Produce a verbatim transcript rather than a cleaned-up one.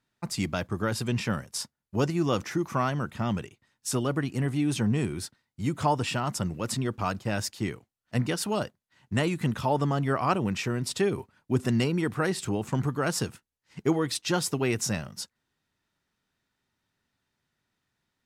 Brought to you by Progressive Insurance. Whether you love true crime or comedy, celebrity interviews or news, you call the shots on what's in your podcast queue. And guess what? Now you can call them on your auto insurance too with the Name Your Price tool from Progressive. It works just the way it sounds.